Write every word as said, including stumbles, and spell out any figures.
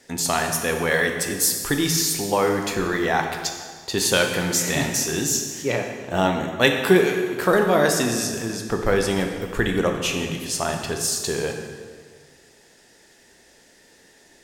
and science there where it, it's pretty slow to react to circumstances. yeah. Um, like co- coronavirus is, is proposing a, a pretty good opportunity for scientists to